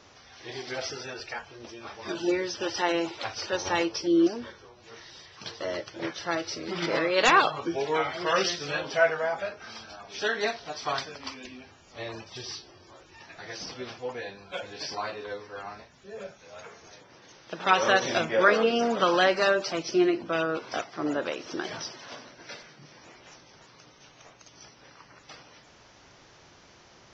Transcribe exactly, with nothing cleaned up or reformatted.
And he dresses as Captain June. And here's the, ty the Cytene that will try to carry it out. Forward first and then try to wrap it? Sure, yeah, that's fine. And just, I guess, hold it and just slide it over on it. The process of bringing the Lego Titanic boat up from the basement.